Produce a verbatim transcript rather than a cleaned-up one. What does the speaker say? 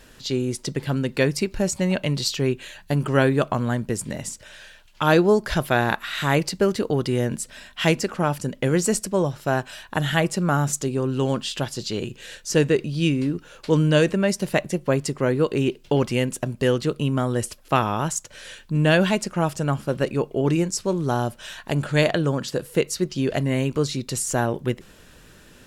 to become the go-to person in your industry and grow your online business. I will cover how to build your audience, how to craft an irresistible offer, and how to master your launch strategy so that you will know the most effective way to grow your e- audience and build your email list fast, know how to craft an offer that your audience will love, and create a launch that fits with you and enables you to sell with